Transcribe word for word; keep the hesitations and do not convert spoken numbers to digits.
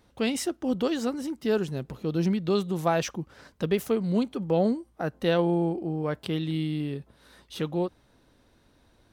sequência por dois anos inteiros, né? Porque o dois mil e doze do Vasco também foi muito bom até o, o aquele... Chegou...